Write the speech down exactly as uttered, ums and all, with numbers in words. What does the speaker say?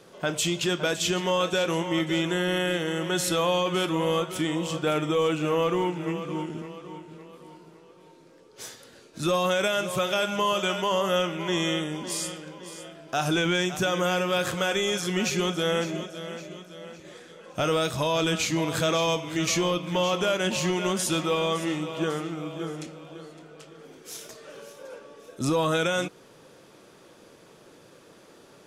همچین که بچه مادر رو میبینه مثل آب رو آتیش درد آجا رو میبینه. ظاهرا فقط مال ما هم نیست، اهل بیتم هر وقت مریض میشدن، هر وقت حالشون خراب میشد مادرشون رو صدا میکردن. ظاهرا